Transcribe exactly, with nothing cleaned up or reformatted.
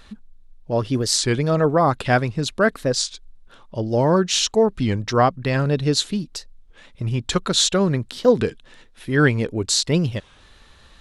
While he was sitting on a rock having his breakfast, a large scorpion dropped down at his feet, and he took a stone and killed it, fearing it would sting him.